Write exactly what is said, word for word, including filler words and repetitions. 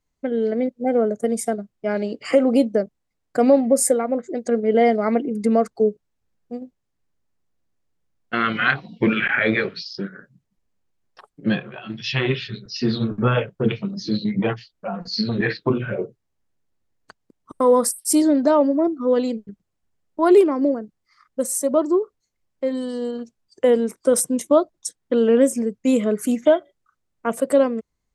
عمل لامين يامال ولا تاني سنة، يعني حلو جدا. كمان بص اللي عمله في انتر ميلان وعمل ايه في دي ماركو. مم. انا معاك في كل حاجه، بس ما انا شايف إن السيزون ده يختلف عن السيزون ده عن السيزون ده في كل حاجه. هو السيزون ده عموما هو لينا، هو لينا عموما. بس برضو ال- التصنيفات اللي نزلت بيها الفيفا على فكرة